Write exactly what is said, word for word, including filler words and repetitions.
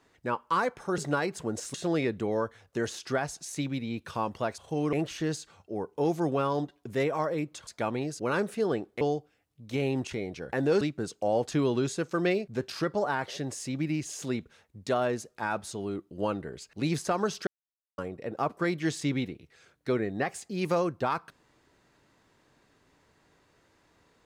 Now, I personally nights when personally adore their Stress C B D complex, total anxious or overwhelmed, they are a t- gummies. When I'm feeling ill, game changer. And though sleep is all too elusive for me, the Triple Action C B D Sleep does absolute wonders. Leave summer stress behind and upgrade your C B D. Go to next evo dot com.